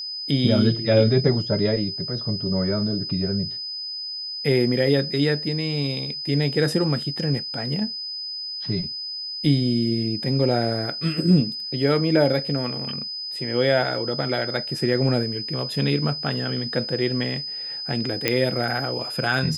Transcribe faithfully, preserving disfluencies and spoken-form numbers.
¿Y a dónde, te- y a Y dónde te gustaría irte, pues, con tu novia, a dónde le quisieran ir? eh, mira, ella, ella tiene, tiene, quiere hacer un magíster en España Sí, y tengo la... Yo a mí la verdad es que no, no, si me voy a Europa, la verdad es que sería como una de mis últimas opciones irme a España. A mí me encantaría irme a Inglaterra o a Francia.